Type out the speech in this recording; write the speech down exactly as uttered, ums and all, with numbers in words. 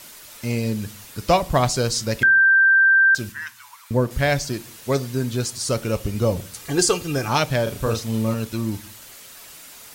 and the thought process that can work past it rather than just suck it up and go. And it's something that I've had to personally learn through